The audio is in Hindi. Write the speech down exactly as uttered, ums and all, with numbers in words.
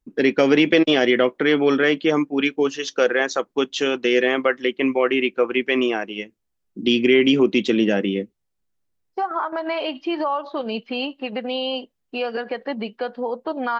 रिकवरी पे नहीं आ रही है। डॉक्टर ये बोल रहे हैं कि हम पूरी कोशिश कर रहे हैं, सब कुछ दे रहे हैं, बट लेकिन बॉडी रिकवरी पे नहीं आ रही है, डिग्रेड ही होती चली जा रही है। अच्छा हाँ, मैंने एक चीज और सुनी थी, किडनी की अगर कहते हैं दिक्कत हो तो